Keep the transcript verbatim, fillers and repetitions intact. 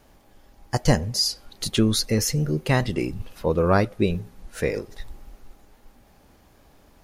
Attempts to choose a single candidate for the right wing failed.